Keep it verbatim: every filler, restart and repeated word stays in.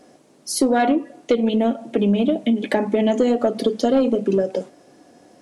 Subaru terminó primero en el campeonato de constructores y de pilotos.